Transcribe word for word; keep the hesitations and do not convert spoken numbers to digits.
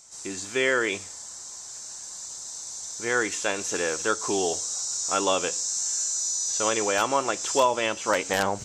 is very, very sensitive. They're cool. I love it. So anyway, I'm on like twelve amps right now.